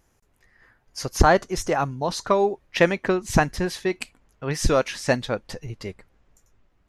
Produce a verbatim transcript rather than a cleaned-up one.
Zurzeit ist er am Moscow Chemical Scientific Research Center tätig.